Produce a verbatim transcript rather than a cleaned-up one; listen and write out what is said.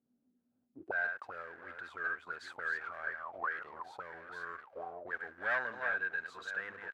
that uh, we deserve this very high rating. So we're, we have a well-embedded and sustainable